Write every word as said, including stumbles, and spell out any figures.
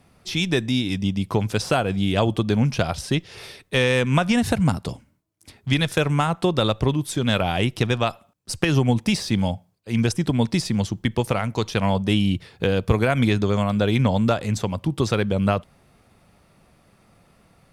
decide di, di, di confessare, di autodenunciarsi, eh, ma viene fermato. Viene fermato dalla produzione Rai, che aveva speso moltissimo, investito moltissimo su Pippo Franco. C'erano dei eh, programmi che dovevano andare in onda e insomma tutto sarebbe andato